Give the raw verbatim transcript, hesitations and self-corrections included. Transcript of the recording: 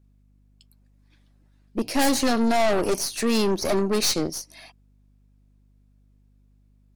Because you'll know its dreams and wishes,